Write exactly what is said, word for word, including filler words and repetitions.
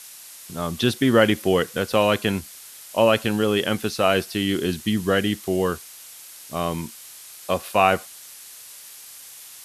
Um, just be ready for it. That's all I can, all I can really emphasize to you is be ready for um, a five